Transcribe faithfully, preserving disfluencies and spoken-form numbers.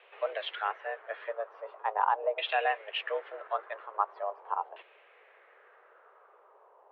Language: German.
Bundesstraße befindet sich eine Anlegestelle mit Stufen und Informationstafel.